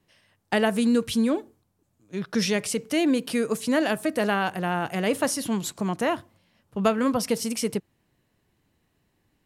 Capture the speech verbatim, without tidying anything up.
elle avait une opinion que j'ai acceptée, mais qu'au final, en fait, elle a, elle a, elle a effacé son, son commentaire, probablement parce qu'elle s'est dit que c'était